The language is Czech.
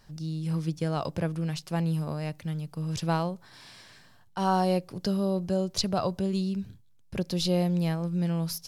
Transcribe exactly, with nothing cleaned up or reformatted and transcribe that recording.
Dí ho viděla opravdu naštvanýho, jak na někoho řval a jak u toho byl třeba opilý, protože měl v minulosti